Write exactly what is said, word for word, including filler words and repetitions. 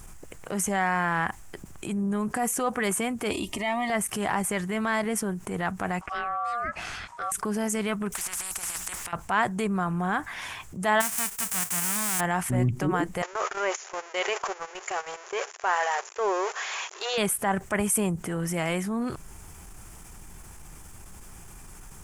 O sea, y nunca estuvo presente. Y créanme las que hacer de madre soltera para que es cosa seria porque usted tiene que ser de papá, de mamá, dar afecto paterno, dar afecto Ujú. materno, responder económicamente para todo y estar presente. O sea, es un